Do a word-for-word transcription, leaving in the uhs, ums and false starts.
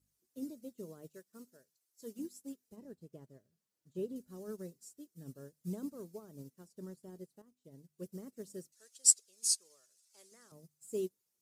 Individualize your comfort so you sleep better together. J D Power ranked Sleep Number number one in customer satisfaction with mattresses purchased in-store. And now, save